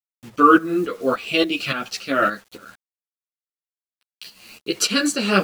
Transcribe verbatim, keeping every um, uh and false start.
burdened or handicapped character. It tends to have